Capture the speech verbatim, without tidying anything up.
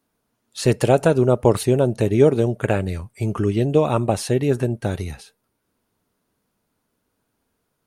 Se trata de una porción anterior de un cráneo, incluyendo ambas series dentarias.